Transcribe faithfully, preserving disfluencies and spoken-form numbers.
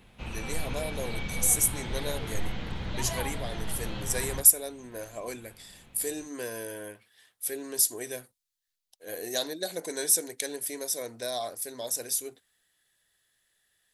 اللي ليها معنى وتحسسني ان انا يعني مش غريب عن الفيلم. زي مثلا هقول لك فيلم آه، فيلم اسمه ايه ده، آه، يعني اللي احنا كنا لسه بنتكلم فيه مثلا، ده ع- فيلم عسل اسود.